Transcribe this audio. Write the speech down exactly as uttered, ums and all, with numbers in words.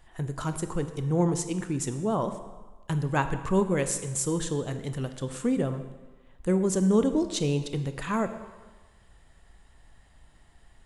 and the consequent enormous increase in wealth, and the rapid progress in social and intellectual freedom, there was a notable change in the character